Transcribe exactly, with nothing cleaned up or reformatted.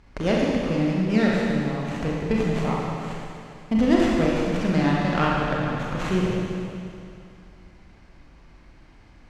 The exit became nearest to the mill to take the business office, and to this place Mister Mann and Arthur at once proceeded.